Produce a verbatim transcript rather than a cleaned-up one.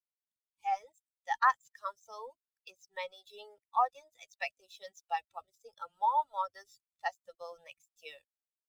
Hence, the Arts Council is managing audience expectations by promising a more modest festival next year.